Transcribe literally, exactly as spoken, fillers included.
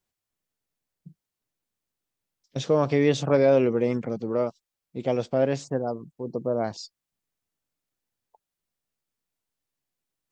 Es como que vives rodeado del brain rot, bro. Y que a los padres se la puto pelas.